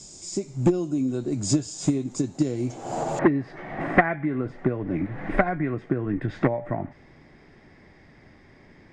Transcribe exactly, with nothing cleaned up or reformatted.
basic building that exists here today is fabulous building, fabulous building to start from.